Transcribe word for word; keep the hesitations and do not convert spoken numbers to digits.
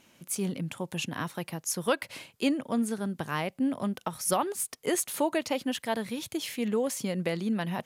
Ziel im tropischen Afrika zurück in unseren Breiten. Und auch sonst ist vogeltechnisch gerade richtig viel los hier in Berlin. Man hört